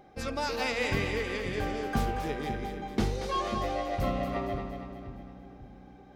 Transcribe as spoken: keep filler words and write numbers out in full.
To my head today.